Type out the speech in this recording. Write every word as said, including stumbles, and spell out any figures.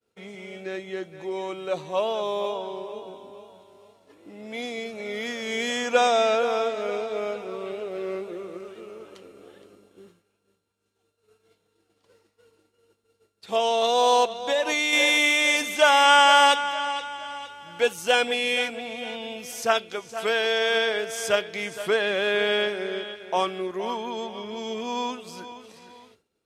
سینه گلها میرن، تا بریزد به زمین سقف سقیفه آن روز